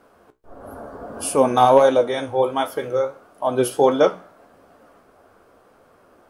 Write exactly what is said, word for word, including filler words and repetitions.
So now I'll again hold my finger on this folder